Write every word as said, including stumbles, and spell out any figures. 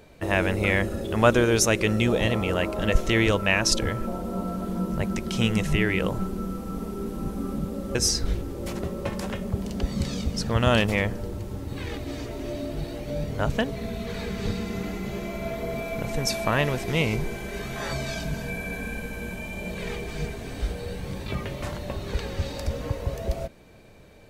have in here, and whether there's like a new enemy, like an ethereal master, like the King Ethereal. This, what's going on in here? Nothing? Nothing's fine with me.